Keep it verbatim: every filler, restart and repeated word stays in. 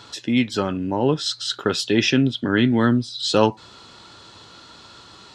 It feeds on molluscs, crustaceans, marine worms, salp